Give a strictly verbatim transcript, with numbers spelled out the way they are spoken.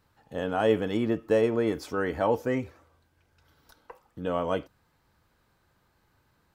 And I even eat it daily. It's very healthy. You know, I like